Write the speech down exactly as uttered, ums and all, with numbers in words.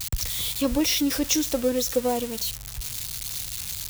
Я больше не хочу с тобой разговаривать.